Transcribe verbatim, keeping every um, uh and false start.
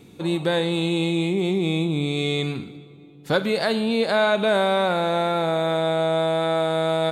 فبأي آلاء